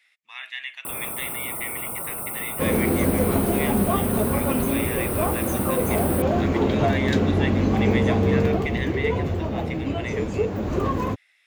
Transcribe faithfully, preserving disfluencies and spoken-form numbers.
बाहर जाने का तो मिलता ही नहीं है फैमिली के साथ, किधर एंजॉयमेंट ये तो यार पागल हुआ यार एक बार लाइफ बंद करके अभी तो यार दूसरी कंपनी में जाऊँ यार। आपके ध्यान में है कि मतलब कौन सी कंपनी है?